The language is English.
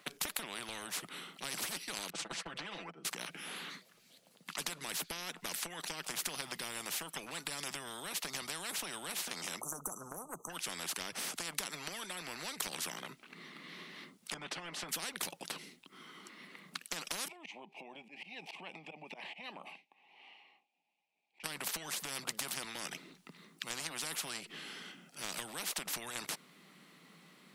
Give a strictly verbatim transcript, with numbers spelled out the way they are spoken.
particularly large I P officers were dealing with this guy. I did my spot. About four o'clock, they still had the guy in the circle. Went down there. They were arresting him. They were actually arresting him because they'd gotten more reports on this guy. They had gotten more nine one one calls on him in the time since I'd called. And others reported that he had threatened them with a hammer, trying to force them to give him money. And he was actually uh, arrested for him.